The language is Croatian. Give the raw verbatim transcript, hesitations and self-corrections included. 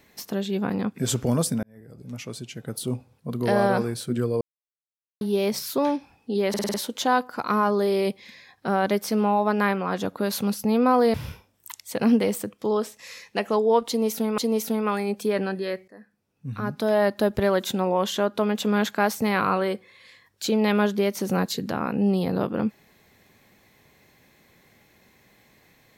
istraživanja. Jesu ponosni na njega? Imaš osjećaj kad su odgovarali i sudjelovali? Jesu, jesu čak, ali recimo ova najmlađa koju smo snimali, sedamdeset plus, dakle uopće nismo imali, nismo imali niti jedno dijete. Mm-hmm. A to je, to je prilično loše. O tome ćemo još kasnije, ali čim nemaš djece znači da nije dobro.